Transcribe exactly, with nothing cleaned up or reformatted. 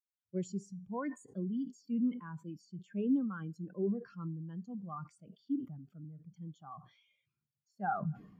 where she supports elite student athletes to train their minds and overcome the mental blocks that keep them from their potential. So,